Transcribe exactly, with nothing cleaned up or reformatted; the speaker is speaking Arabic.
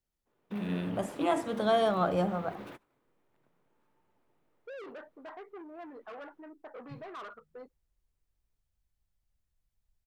مم، بس في ناس بتغير رأيها بقى. مم، بس بحس ان هي من الاول احنا متفقين، بيبان على شخصيتها.